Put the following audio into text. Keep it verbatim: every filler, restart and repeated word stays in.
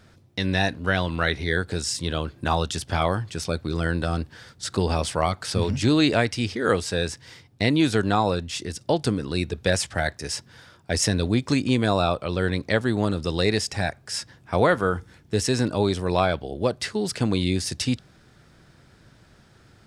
in that realm right here, because, you know, knowledge is power, just like we learned on Schoolhouse Rock. So mm-hmm. Julie I T Hero says, end user knowledge is ultimately the best practice. I send a weekly email out alerting everyone of the latest techs. However, this isn't always reliable. What tools can we use to teach